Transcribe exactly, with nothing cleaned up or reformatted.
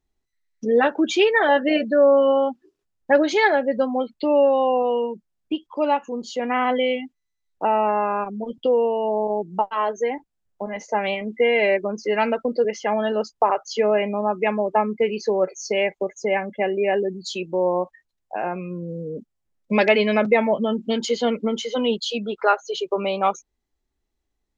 La cucina la vedo, la cucina la vedo molto piccola, funzionale, eh, molto base, onestamente, considerando appunto che siamo nello spazio e non abbiamo tante risorse, forse anche a livello di cibo, ehm, magari non abbiamo, non, non ci son- non ci sono i cibi classici come i nostri